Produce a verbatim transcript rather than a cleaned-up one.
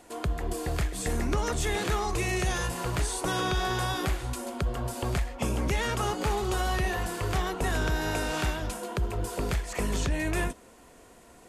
Все ночи долгие без сна, и небо полное огня. Скажи мне.